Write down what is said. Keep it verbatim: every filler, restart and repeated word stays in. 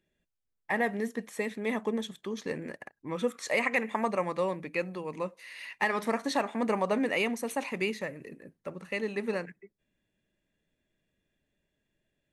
انا بنسبه تسعين في المية هكون ما شفتوش، لان ما شفتش اي حاجه لمحمد رمضان بجد والله. انا ما اتفرجتش على محمد رمضان من ايام مسلسل حبيشه، انت متخيل الليفل انا فيه؟